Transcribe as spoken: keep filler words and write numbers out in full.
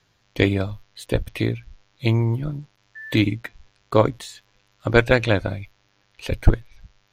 Deio, Stepdir, Eingion, Dug, Goets, Aberdagleddau, Lletwydd